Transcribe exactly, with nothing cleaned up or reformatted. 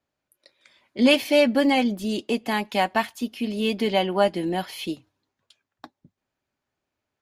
L'effet Bonaldi est un cas particulier de la loi de Murphy.